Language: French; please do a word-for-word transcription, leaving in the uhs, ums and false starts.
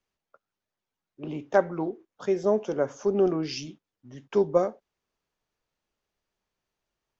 Les tableaux présentent la phonologie du toba.